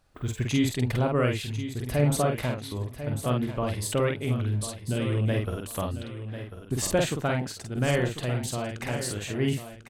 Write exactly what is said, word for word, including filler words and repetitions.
It was produced in collaboration with Tameside Council and funded by Historic England's Know Your Neighbourhood Fund, with special thanks to the Mayor of Tameside, Councillor Sharif,